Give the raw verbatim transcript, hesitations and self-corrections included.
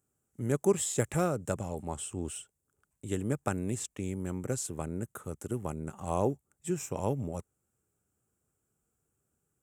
مےٚ کوٚر سیٹھاہ دباو محسوس ییٚلہ مےٚ پننس ٹیم ممبرس وننہٕ خٲطرٕ وننہٕ آو ز سہ آو معطل۔